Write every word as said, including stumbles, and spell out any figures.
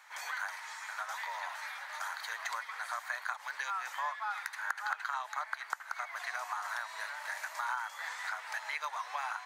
งูไทยนะครับแล้วก็เชิญชวนนะครับแฟนคลับเหมือนเดิมเลยเพราะข้างข่าวพระจิตนะครับมาที่เรามาให้ผมใหญ่กันมากครับวันนี้ก็หวังว่า